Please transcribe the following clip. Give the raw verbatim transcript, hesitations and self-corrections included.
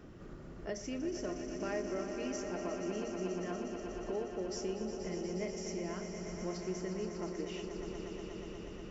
A series of biographies about Lee Wee Nam, Goh Poh Seng and Lynnette Seah was recently published.